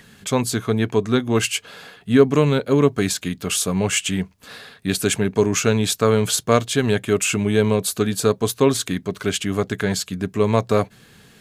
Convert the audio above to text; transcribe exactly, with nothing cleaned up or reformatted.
walczących o niepodległość i obronę europejskiej tożsamości. Jesteśmy poruszeni stałym wsparciem, jakie otrzymujemy od Stolicy Apostolskiej, podkreślił watykański dyplomata.